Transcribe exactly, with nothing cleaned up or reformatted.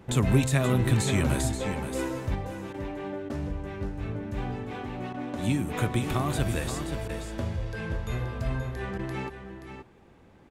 to retail and consumers. You could be part of this.